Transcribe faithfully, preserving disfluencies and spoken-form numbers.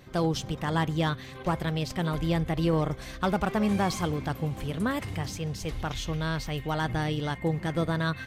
hospitalària, quatre més que en el dia anterior. El Departament de Salut ha confirmat que cent set persones a Igualada i la Conca d'Òdena